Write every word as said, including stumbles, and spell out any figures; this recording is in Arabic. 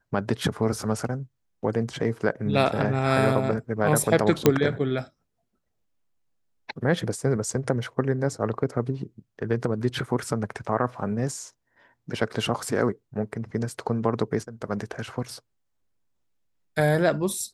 ما اديتش فرصة مثلا؟ ولا انت شايف لا ان لا انت حاجة ربنا انا كاتبها انا لك وانت صاحبت مبسوط الكليه كده؟ كلها. ماشي، بس بس انت مش كل الناس علاقتها بيه، اللي انت ما اديتش فرصة انك تتعرف على الناس بشكل شخصي قوي. ممكن في ناس تكون برضو كويسة انت ما اديتهاش فرصة. آه لا بص،